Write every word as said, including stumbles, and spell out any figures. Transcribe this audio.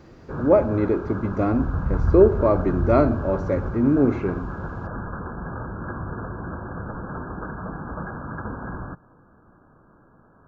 What needed to be done has so far been done or set in motion.